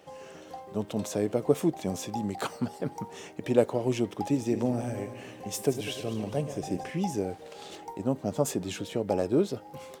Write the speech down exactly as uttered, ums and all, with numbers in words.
dont on ne savait pas quoi foutre. Et on s'est dit, mais quand même... Et puis la Croix-Rouge de l'autre côté, ils disaient, bon, là, les stocks de chaussures de montagne, ça s'épuise. Et donc maintenant, c'est des chaussures baladeuses.